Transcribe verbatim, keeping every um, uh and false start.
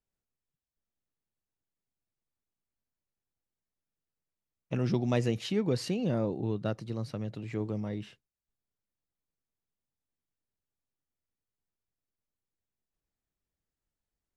Era um jogo mais antigo, assim? A o data de lançamento do jogo é mais.